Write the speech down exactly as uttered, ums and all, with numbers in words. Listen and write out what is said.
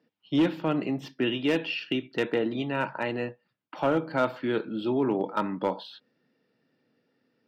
Hiervon inspiriert schrieb der Berliner eine „Polka für Solo-Amboss“.